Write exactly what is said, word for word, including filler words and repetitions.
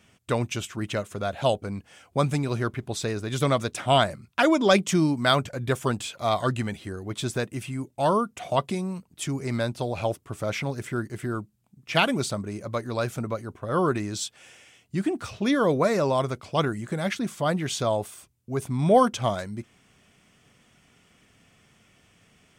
don't just reach out for that help. And one thing you'll hear people say is they just don't have the time. I would like to mount a different uh, argument here, which is that if you are talking to a mental health professional, if you're if you're chatting with somebody about your life and about your priorities, you can clear away a lot of the clutter. You can actually find yourself with more time.